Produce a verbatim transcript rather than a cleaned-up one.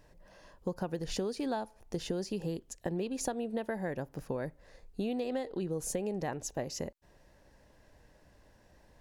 We'll cover the shows you love, the shows you hate, and maybe some you've never heard of before. You name it, we will sing and dance about it.